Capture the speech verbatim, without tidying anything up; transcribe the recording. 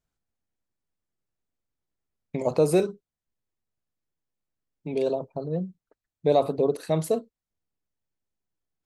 معتزل. بيلعب حاليا. بيلعب في الدوريات الخمسة.